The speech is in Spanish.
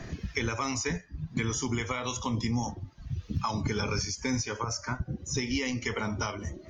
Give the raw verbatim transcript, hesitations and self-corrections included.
El avance de los sublevados continuó, aunque la resistencia vasca seguía inquebrantable.